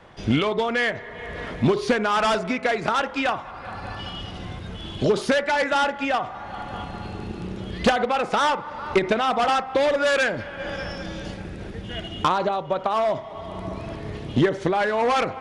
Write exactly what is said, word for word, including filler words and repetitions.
लोगों ने मुझसे नाराजगी का इजहार किया, गुस्से का इजहार किया कि अकबर साहब इतना बड़ा तोड़ दे रहे हैं। आज आप बताओ, ये फ्लाईओवर